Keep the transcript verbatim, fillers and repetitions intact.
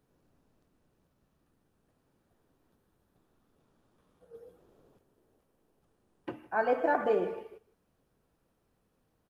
A letra B.